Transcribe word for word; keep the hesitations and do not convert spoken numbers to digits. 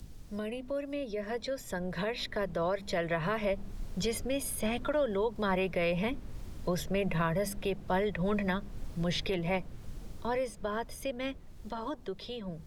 मणिपुर में यह जो संघर्ष का दौर चल रहा है, जिसमें सैकड़ों लोग मारे गए हैं, उसमें ढाढ़स के पल ढूंढना मुश्किल है और इस बात से मैं बहुत दुखी हूँ।